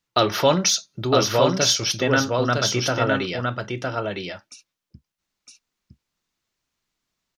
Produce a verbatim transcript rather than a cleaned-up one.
Al fons, dues voltes sostenen una petita galeria.